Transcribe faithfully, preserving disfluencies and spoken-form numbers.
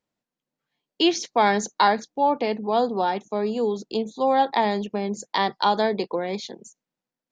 Its ferns are exported worldwide for use in floral arrangements and other decorations.